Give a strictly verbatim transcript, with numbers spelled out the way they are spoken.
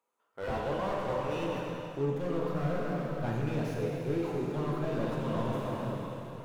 ৰাৱণৰ ভগ্নী শূৰ্পণখাৰ কাহিনী আছে। এই শূৰ্পণখাই লক্ষ্মণক